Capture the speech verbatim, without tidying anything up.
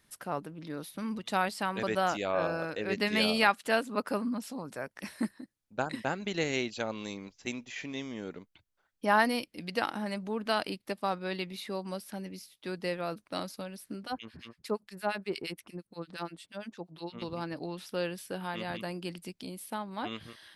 kaldı biliyorsun. Bu çarşamba Evet da e, ya, evet ödemeyi ya. yapacağız. Bakalım nasıl olacak. Ben ben bile heyecanlıyım. Seni düşünemiyorum. Yani bir de hani burada ilk defa böyle bir şey olması, hani bir stüdyo devraldıktan sonrasında Hı hı, çok güzel bir etkinlik olacağını düşünüyorum. Çok hı dolu dolu, hı, hani uluslararası her hı hı, yerden gelecek insan var. hı hı.